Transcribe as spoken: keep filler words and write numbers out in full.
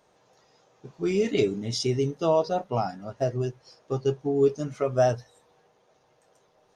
Y gwir yw wnes i ddim dod o'r blaen oherwydd bod y bwyd yn rhyfedd.